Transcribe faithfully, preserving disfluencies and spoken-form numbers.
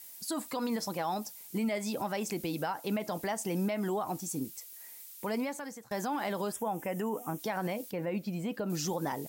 Sauf qu'en mille neuf cent quarante, les nazis envahissent les Pays-Bas et mettent en place les mêmes lois antisémites. Pour l'anniversaire de ses treize ans, elle reçoit en cadeau un carnet qu'elle va utiliser comme journal.